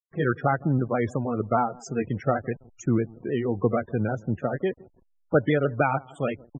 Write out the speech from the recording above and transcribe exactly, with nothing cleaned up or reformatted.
hit a tracking device on one of the bats so they can track it to it. It'll go back to the nest and track it. But the other bats like